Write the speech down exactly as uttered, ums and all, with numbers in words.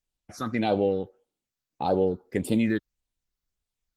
something I will, I will continue to